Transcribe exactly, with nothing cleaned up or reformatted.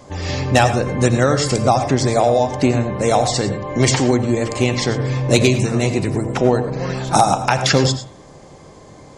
Now, the, the nurse, the doctors, they all walked in. They all said, Mister Wood, you have cancer. They gave the negative report. Uh, I chose